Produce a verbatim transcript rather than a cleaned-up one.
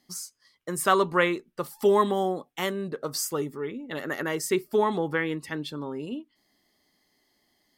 and celebrate the formal end of slavery, and, and, and I say formal very intentionally,